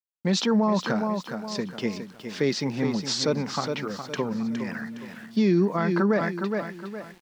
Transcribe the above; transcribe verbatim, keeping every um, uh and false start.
Mister Walcott, Walcott said Kate, facing him with sudden hauteur of tone and manner, you are correct.